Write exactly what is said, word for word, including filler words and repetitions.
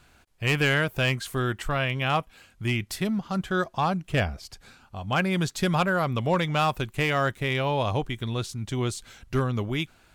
Hey there, thanks for trying out the Tim Hunter Oddcast. Uh, my name is Tim Hunter. I'm the morning mouth at K R K O. I hope you can listen to us during the week.